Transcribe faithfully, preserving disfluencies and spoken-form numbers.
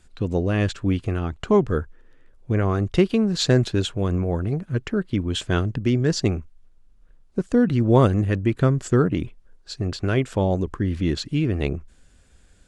till the last week in October, when on taking the census one morning, a turkey was found to be missing. The thirty-one had become thirty since nightfall the previous evening.